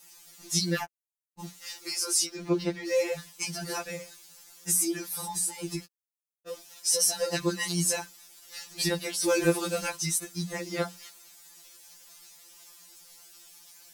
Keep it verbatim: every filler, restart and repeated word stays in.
d'image, mais aussi de vocabulaire et de grammaire. Si le français était ça serait la Mona Lisa, bien qu'elle soit l'œuvre d'un artiste italien.